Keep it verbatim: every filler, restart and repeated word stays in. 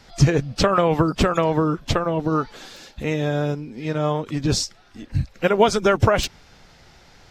turnover, turnover, turnover, and, you know, you just – and it wasn't their pressure.